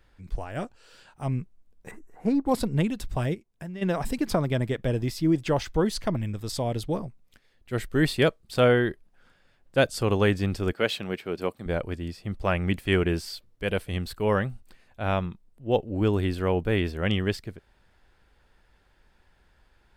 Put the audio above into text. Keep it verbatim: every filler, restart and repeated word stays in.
player. Um, he wasn't needed to play, and then I think it's only going to get better this year with Josh Bruce coming into the side as well. Josh Bruce, yep. So that sort of leads into the question which we were talking about with his, him playing midfield is better for him scoring. Um, what will his role be? Is there any risk of it?